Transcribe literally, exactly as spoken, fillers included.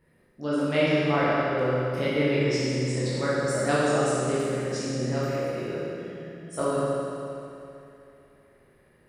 was a major part of the pandemic 'cause she's an essential worker, so that was also different 'cause she's in the healthcare field. So with